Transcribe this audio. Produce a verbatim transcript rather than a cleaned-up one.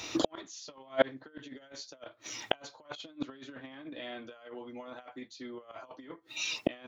points. So I encourage you guys to ask questions, raise your hand, and I will be more than happy to uh, help you. And